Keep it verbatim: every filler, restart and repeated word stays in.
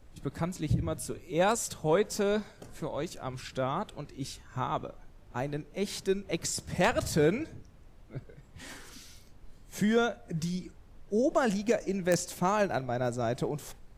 Ich bekanntlich immer zuerst heute für euch am Start und ich habe einen echten Experten für die Oberliga in Westfalen an meiner Seite und